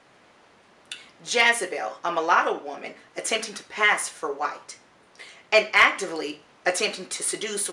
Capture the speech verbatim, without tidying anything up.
Jezebel, a mulatto woman attempting to pass for white and actively attempting to seduce